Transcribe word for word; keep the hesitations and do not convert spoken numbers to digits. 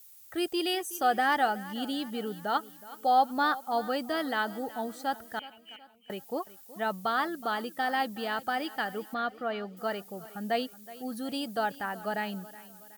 कृतिले सदा र गिरी विरुद्ध पबमा अवैध लागुऔषध गरेको र बालबालिकालाई व्यापारीका रूपमा प्रयोग गरेको भन्दै उजुरी दर्ता गराइन्।